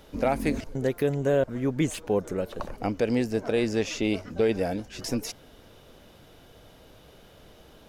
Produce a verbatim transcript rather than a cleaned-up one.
Trafic. De când iubiți sportul acesta? Am permis de treizeci și doi de ani și sunt